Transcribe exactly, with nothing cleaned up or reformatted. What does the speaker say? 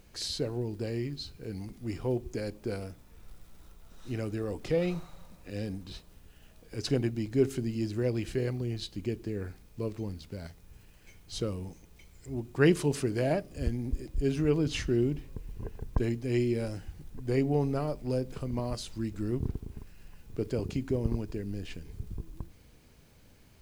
several days, and we hope that uh, you know, they're okay, and it's going to be good for the Israeli families to get their loved ones back. So we're grateful for that, and Israel is shrewd. They they uh, they will not let Hamas regroup, but they'll keep going with their mission.